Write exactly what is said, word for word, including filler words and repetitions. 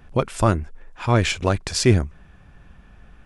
What fun! How I should like to see him."